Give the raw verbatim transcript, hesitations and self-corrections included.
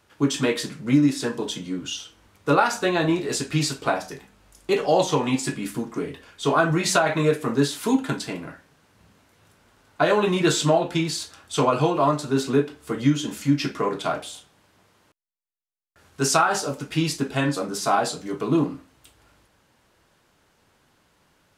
which makes it really simple to use. The last thing I need is a piece of plastic. It also needs to be food grade, so I'm recycling it from this food container. I only need a small piece, so I'll hold on to this lid for use in future prototypes. The size of the piece depends on the size of your balloon.